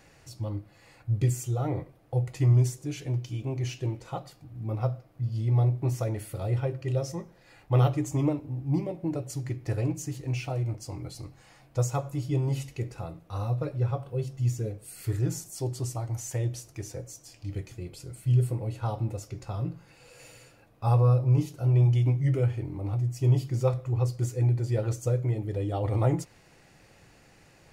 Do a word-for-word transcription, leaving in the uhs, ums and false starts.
dass man bislang optimistisch entgegengestimmt hat. Man hat jemandem seine Freiheit gelassen. Man hat jetzt niemanden, niemanden dazu gedrängt, sich entscheiden zu müssen. Das habt ihr hier nicht getan, aber ihr habt euch diese Frist sozusagen selbst gesetzt, liebe Krebse. Viele von euch haben das getan, aber nicht an den Gegenüber hin. Man hat jetzt hier nicht gesagt, du hast bis Ende des Jahres Zeit, mir entweder Ja oder Nein zu sagen.